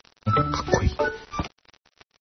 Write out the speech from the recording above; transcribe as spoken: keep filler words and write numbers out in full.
かっこいい。